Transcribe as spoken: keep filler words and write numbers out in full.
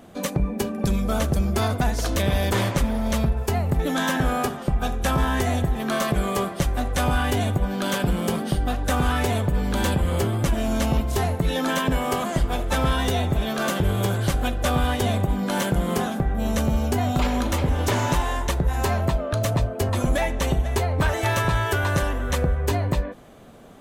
Tumba tumba baskere limano batawaye limano batawaye kumano batawaye kumano limano batawaye limano batawaye kumano you make me